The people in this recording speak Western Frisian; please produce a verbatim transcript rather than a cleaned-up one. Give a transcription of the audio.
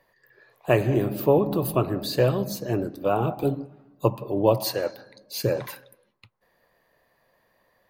Hy hie in foto fan himsels en it wapen op WhatsApp set.